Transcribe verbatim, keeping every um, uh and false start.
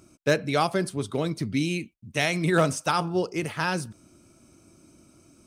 that the offense was going to be dang near unstoppable. It has